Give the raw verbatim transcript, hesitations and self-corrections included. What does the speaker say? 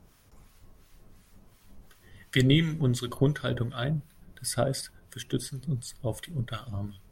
Wir nehmen unsere Grundhaltung ein, das heißt, wir stützen uns auf die Unterarme.